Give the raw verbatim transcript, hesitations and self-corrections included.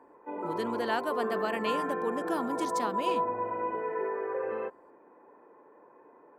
முதன் முதலாக வந்த வரனே அந்த பொண்ணுக்கு அமைஞ்சிருச்சாமே.